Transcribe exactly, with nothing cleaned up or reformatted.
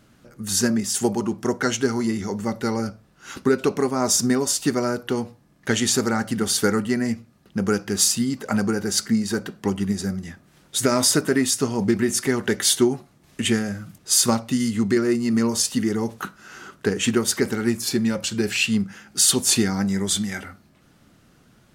v zemi svobodu pro každého jejího obyvatele. Bude to pro vás milostivé léto, každý se vrátí do své rodiny, nebudete sít a nebudete sklízet plodiny země. Zdá se tedy z toho biblického textu, že svatý jubilejní milostivý rok v té židovské tradici měl především sociální rozměr.